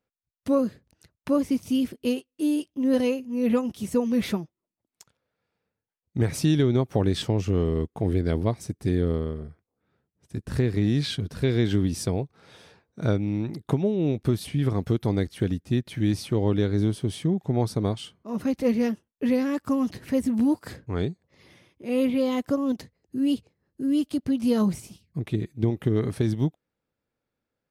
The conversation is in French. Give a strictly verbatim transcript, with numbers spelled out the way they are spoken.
po- positif et ignorer les gens qui sont méchants. Merci Léonore pour l'échange euh, qu'on vient d'avoir. C'était, euh, c'était très riche, très réjouissant. Euh, comment on peut suivre un peu ton actualité? Tu es sur les réseaux sociaux? Comment ça marche? En fait, j'ai, j'ai un compte Facebook. Oui. Et j'ai un compte oui, Wikipédia aussi. Ok, donc euh, Facebook,